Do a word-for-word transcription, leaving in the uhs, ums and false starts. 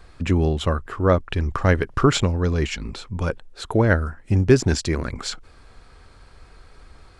Individuals are corrupt in private personal relations, but square in business dealings.